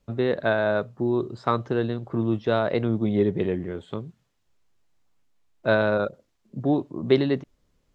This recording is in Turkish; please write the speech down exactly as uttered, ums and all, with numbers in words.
Abi e, bu santralin kurulacağı en uygun yeri belirliyorsun. E, Bu belirlediğin